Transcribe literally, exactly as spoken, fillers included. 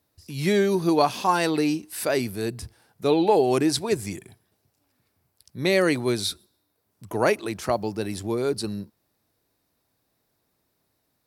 You who are highly favored, the Lord is with you." Mary was greatly troubled at his words and